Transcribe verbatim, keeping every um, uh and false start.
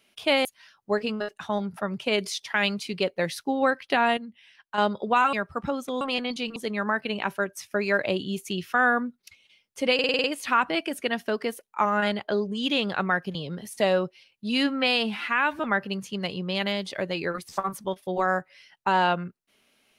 kids, working with home from kids, trying to get their schoolwork done, um, while your proposal managing and your marketing efforts for your A E C firm. Today's topic is going to focus on leading a marketing team. So you may have a marketing team that you manage or that you're responsible for. Um,